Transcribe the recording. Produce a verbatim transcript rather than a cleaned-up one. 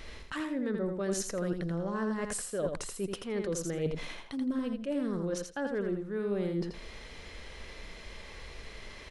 I remember once going in a lilac silk to see candles made, and my gown was utterly ruined.